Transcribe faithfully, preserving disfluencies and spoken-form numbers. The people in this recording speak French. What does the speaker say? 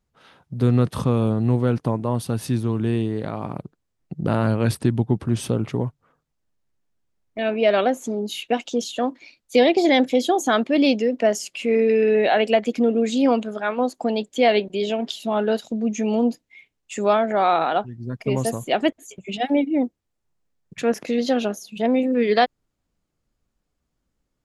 de notre euh, nouvelle tendance à s'isoler et à ben, rester beaucoup plus seul, tu vois. Ah oui, alors là, c'est une super question. C'est vrai que j'ai l'impression, c'est un peu les deux parce que avec la technologie, on peut vraiment se connecter avec des gens qui sont à l'autre bout du monde, tu vois, genre, alors C'est que exactement ça, ça. c'est, en fait, c'est du jamais vu. Tu vois ce que je veux dire? Genre, c'est du jamais vu. Là,